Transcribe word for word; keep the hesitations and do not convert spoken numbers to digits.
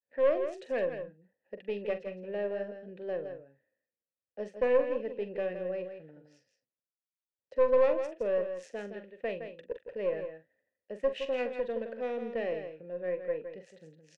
Corinne's tone had been getting lower and lower, as though he had been going away from us, till the last words sounded faint but clear, as if shouted on a calm day from a very great distance.